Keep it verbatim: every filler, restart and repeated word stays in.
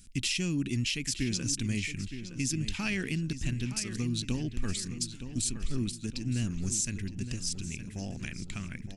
It showed, in Shakespeare's estimation, his entire independence of those dull persons who supposed that in them was centered the destiny of all mankind.